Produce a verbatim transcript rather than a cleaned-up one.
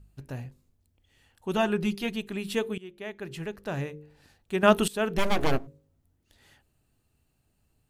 करता है। खुदा लौदीकिया की कलीसिया को यह कहकर झिड़कता है कि ना तो सर्द है ना गर्म,